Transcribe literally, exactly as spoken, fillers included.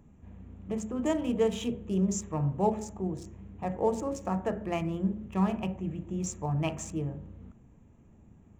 The student leadership teams from both schools have also started planning joint activities for next year